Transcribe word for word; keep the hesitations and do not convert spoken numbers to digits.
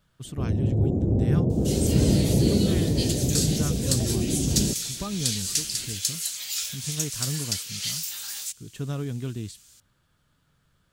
것으로 알려지고 있는데요. 김종대 민주당 의원과 국방위원회였죠, 국회에서. 좀 생각이 다른 것 같습니다. 그 전화로 연결돼 있습니다.